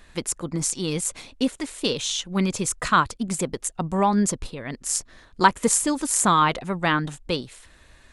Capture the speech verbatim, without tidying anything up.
its goodness is if the fish, when it is cut, exhibits a bronze appearance, like the silver side of a round of beef.